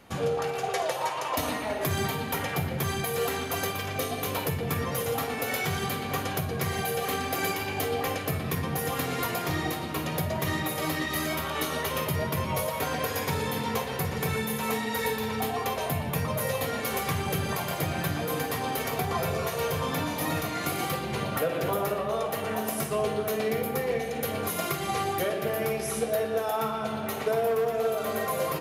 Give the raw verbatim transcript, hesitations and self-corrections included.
لما راح صبري كان يسأل عن دواء